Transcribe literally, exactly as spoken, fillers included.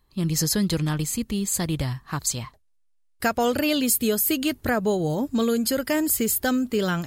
yang disusun jurnalis Siti Sadida Hafsyah. Kapolri Listio Sigit Prabowo meluncurkan sistem tilang